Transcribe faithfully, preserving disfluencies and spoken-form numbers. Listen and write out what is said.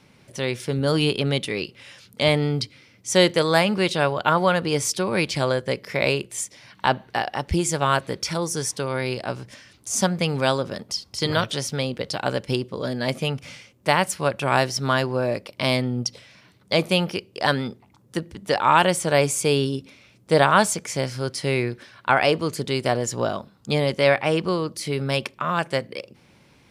It's very familiar imagery. And so the language, I, I want to be a storyteller that creates a, a piece of art that tells a story of something relevant to right. not just me, but to other people. And I think that's what drives my work. And I think um, the the artists that I see that are successful too are able to do that as well. You know, they're able to make art that